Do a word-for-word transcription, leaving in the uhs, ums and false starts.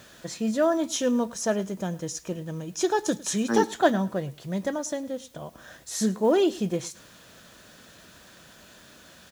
非常に注目されてたんですけれども、いちがつついたちかなんかに決めてませんでした？すごい日でした。